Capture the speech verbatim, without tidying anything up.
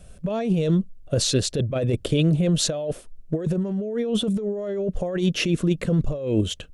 By him, assisted by the king himself, were the memorials of the royal party chiefly composed.